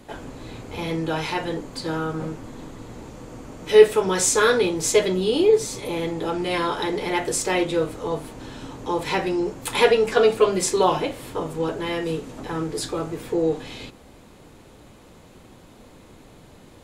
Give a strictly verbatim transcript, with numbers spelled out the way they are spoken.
and I haven't um, heard from my son in seven years, and I'm now and, and at the stage of, of of having having coming from this life of what Naomi um, described before.